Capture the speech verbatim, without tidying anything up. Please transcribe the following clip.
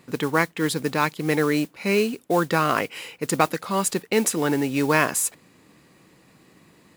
The directors of the documentary Pay or Die. It's about the cost of insulin in the U S